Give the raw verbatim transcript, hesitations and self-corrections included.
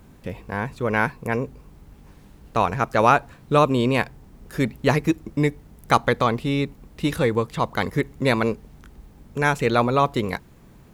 โอเคนะชัวร์นะงั้นต่อนะครับแต่ว่ารอบนี้เนี่ยคืออยากให้นึกกลับไปตอนที่ที่เคยเวิร์กช็อปกันคือเนี่ยมันหน้าเซตแล้วมันรอบจริงอะ